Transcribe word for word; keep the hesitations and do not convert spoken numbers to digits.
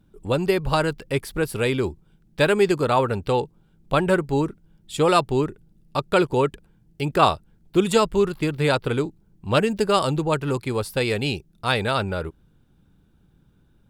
Vande Bharat express రైలు తెరమీదకు రావడంతో పంఢర్ poor, Sholapur, Akkal coat, ఇంకా తులజాపూర్ తీర్థయాత్రలు మరింతగా అందుబాటులోకి వస్తాయి అని ఆయన అన్నారు.